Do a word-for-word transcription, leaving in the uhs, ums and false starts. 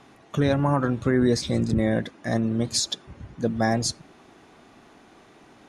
Clare Mountain previously engineered and mixed the band's